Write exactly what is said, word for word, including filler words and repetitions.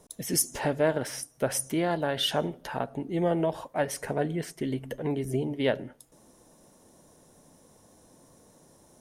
Es ist pervers, dass derlei Schandtaten immer noch als Kavaliersdelikt angesehen werden.